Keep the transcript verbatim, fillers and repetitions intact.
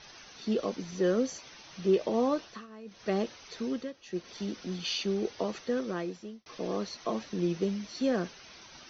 he observes they all tie back to the tricky issue of the rising cost of living here.